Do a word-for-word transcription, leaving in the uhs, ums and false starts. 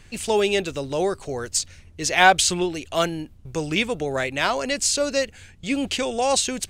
flowing into the lower courts is absolutely unbelievable right now, and it's so that you can kill lawsuits